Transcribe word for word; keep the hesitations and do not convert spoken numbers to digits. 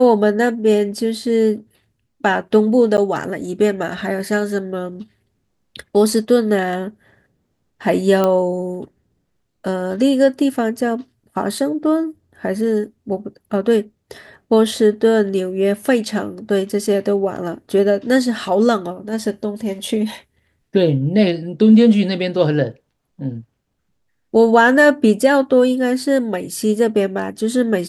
我们那边就是把东部都玩了一遍嘛，还有像什么波士顿啊，还有呃另一个地方叫华盛顿，还是我不哦对，波士顿、纽约、费城，对这些都玩了，觉得那是好冷哦，那是冬天去。对，那冬天去那边都很冷。嗯我玩的比较多应该是美西这边吧，就是美